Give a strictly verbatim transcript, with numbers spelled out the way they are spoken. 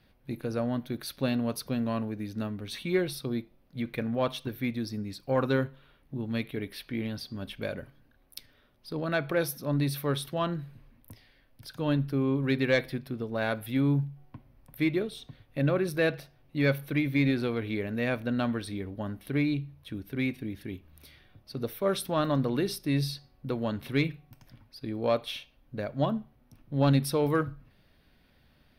because I want to explain what's going on with these numbers here, so we, you can watch the videos in this order. Will make your experience much better. So when I press on this first one, it's going to redirect you to the lab view videos, and notice that you have three videos over here, and they have the numbers here, one three, two three, three three. So the first one on the list is the one three, so you watch that one. When it's over,